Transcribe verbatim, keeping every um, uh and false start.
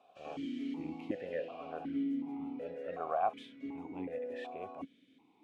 uh, keeping it on, in, under wraps, without letting it escape.